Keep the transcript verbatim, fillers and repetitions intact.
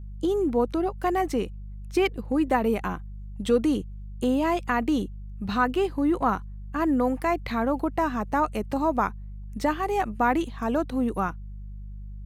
ᱤᱧ ᱵᱚᱛᱚᱨᱚᱜ ᱠᱟᱱᱟ ᱡᱮ ᱪᱮᱫ ᱦᱩᱭ ᱫᱟᱲᱮᱭᱟᱜᱼᱟ ᱡᱩᱫᱤ ᱮ ᱟᱭ ᱟᱹᱰᱤ ᱵᱷᱟᱜᱮ ᱦᱩᱭᱩᱜᱼᱟ ᱟᱨ ᱱᱚᱝᱠᱟᱭ ᱴᱷᱟᱲᱚᱜᱚᱴᱟ ᱦᱟᱛᱟᱣ ᱮᱛᱚᱦᱚᱵᱟ ᱡᱟᱦᱟᱸ ᱨᱮᱭᱟᱜ ᱵᱟᱹᱲᱤᱡ ᱦᱟᱞᱚᱛ ᱦᱩᱭᱩᱜᱼᱟ ᱾